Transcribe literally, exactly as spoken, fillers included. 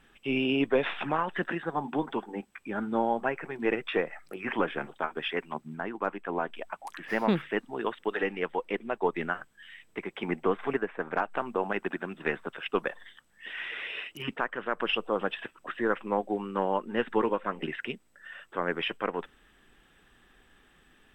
И бев малце, признавам, бунтовник, но мајка ми ми рече, излажено, тоа беше една од најубавите лаги, ако ти земам хм. седмо и осмо одделение во една година, дека ќе ми дозволи да се вратам дома и да бидам звездата што бев. И така започна тоа, значи се фокусирав многу, но не зборував англиски. Тоа ми беше првото